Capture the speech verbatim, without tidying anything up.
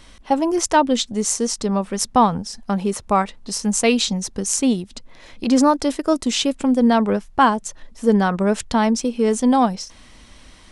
Having established this system of response on his part to sensations perceived, it is not difficult to shift from the number of pats to the number of times he hears a noise.